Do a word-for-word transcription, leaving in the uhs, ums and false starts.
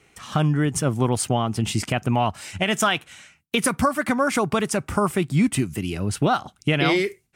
hundreds of little swans, and she's kept them all. And it's like, it's a perfect commercial, but it's a perfect YouTube video as well. You know, it,